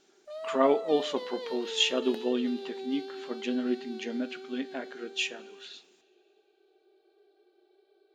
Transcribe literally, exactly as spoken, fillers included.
Crow also proposed shadow volume technique for generating geometrically accurate shadows.